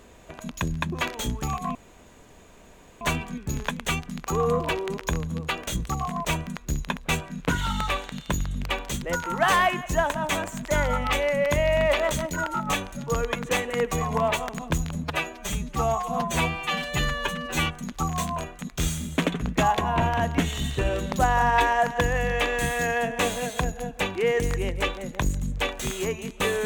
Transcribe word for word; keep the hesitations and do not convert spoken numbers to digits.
Let righteous stand for each and every one, because God is the Father, yes, yes, Creator.